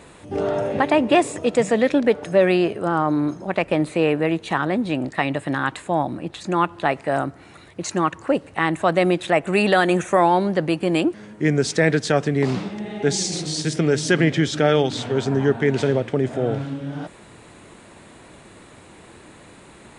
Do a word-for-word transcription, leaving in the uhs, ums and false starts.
But I guess it is a little bit very, um, what I can say, very challenging kind of an art form. It's not like, a, it's not quick. And for them, it's like relearning from the beginning. In the standard South Indian this system, there's seventy-two scales, whereas in the European, there's only about twenty-four.